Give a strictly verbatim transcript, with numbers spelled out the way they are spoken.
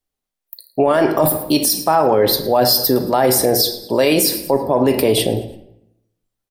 One of its powers was to license plays for publication.